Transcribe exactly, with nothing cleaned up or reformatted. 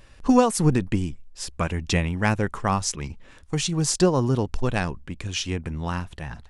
"Who else would it be?" sputtered Jenny rather crossly, for she was still a little put out because she had been laughed at.